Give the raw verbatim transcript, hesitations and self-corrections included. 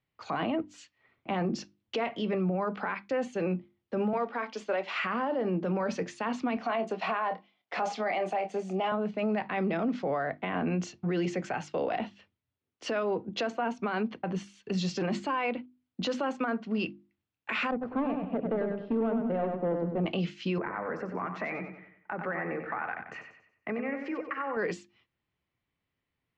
clients and get even more practice. And the more practice that I've had and the more success my clients have had, customer insights is now the thing that I'm known for and really successful with. So just last month, this is just an aside, just last month, we had a client hit their Q one sales goals within a few hours of launching a brand new product. I mean, in a few hours.